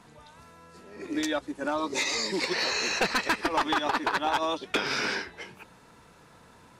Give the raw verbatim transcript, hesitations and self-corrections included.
Vídeo aficionados. Los vídeos aficionados.